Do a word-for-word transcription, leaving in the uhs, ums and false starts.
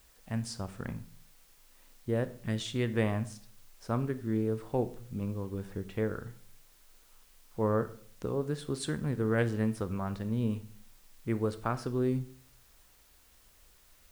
and suffering. Yet, as she advanced, some degree of hope mingled with her terror. For, though this was certainly the residence of Montagny, it was possibly